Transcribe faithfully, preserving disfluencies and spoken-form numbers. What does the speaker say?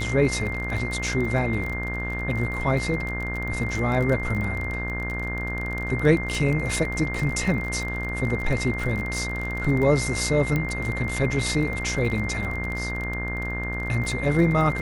is rated at its true value, and requited with a dry reprimand. The great king affected contempt for the petty prince, who was the servant of a confederacy of trading towns. And to every mark